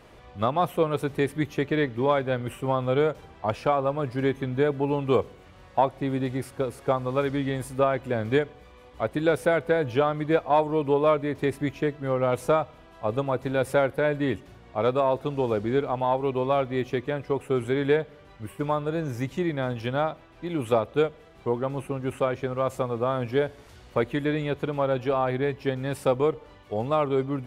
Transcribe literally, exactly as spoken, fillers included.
Namaz sonrası tesbih çekerek dua eden Müslümanları aşağılama cüretinde bulundu. Halk T V'deki skandallara bir yenisi daha eklendi. Atilla Sertel camide avro dolar diye tesbih çekmiyorlarsa adım Atilla Sertel değil. Arada altın da olabilir ama avro dolar diye çeken çok sözleriyle Müslümanların zikir inancına dil uzattı. Programın sunucusu Ayşenur Aslan da daha önce fakirlerin yatırım aracı ahiret, cennet, sabır, onlar da öbür